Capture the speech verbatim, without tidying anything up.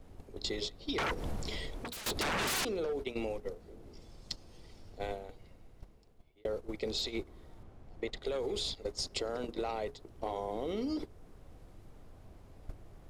which is here. In loading motor. Uh, here we can see a bit close. Let's turn the light on.